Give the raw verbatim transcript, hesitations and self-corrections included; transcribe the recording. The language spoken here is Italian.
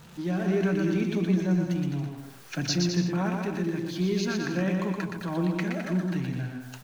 Era di rito bizantino, facente parte della Chiesa greco-cattolica rutena.